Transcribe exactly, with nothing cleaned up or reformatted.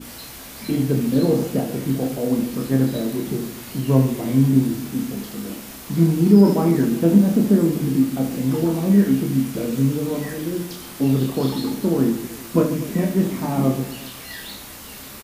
is the middle step that people always forget about, which is reminding people to it. You need a reminder. It doesn't necessarily need to be a single reminder. It could be dozens of reminders over the course of the story. But you can't just have